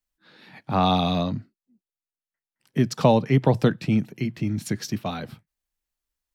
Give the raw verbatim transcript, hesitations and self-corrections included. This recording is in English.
Um, it's called April thirteenth, eighteen sixty-five.